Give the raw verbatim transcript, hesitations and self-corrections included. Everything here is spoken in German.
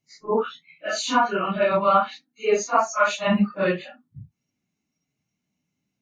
Bucht das Shuttle untergebracht, die es fast vollständig füllte.